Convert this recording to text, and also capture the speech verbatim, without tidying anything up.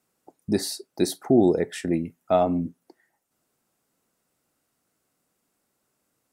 this this pool actually. Um,